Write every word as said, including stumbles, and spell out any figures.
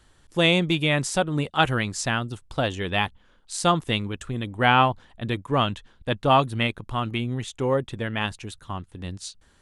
Flame began suddenly uttering sounds of pleasure, that something between a growl and a grunt that dogs make upon being restored to their master's confidence.